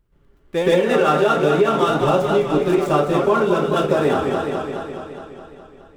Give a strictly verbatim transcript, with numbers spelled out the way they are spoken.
તેમણે રાજા દરિયા માલધાસની પુત્રી સાથે પણ લગ્ન કર્યા.